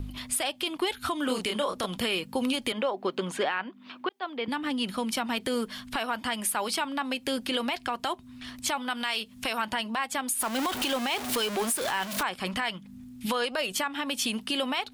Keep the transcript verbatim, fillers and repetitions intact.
sẽ kiên quyết không lùi tiến độ tổng thể cũng như tiến độ của từng dự án, quyết tâm đến năm hai nghìn không trăm hai mươi tư phải hoàn thành sáu trăm năm mươi tư ki lô mét cao tốc. Trong năm nay phải hoàn thành ba trăm sáu mươi mốt ki lô mét với bốn dự án phải khánh thành. Với bảy trăm hai mươi chín ki lô mét